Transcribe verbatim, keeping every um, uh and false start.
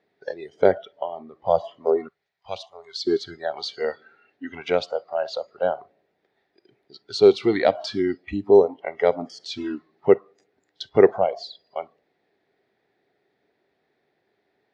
any effect on the parts per million, parts per million of C O two in the atmosphere, you can adjust that price up or down. So it's really up to people and, and governments to put to put a price on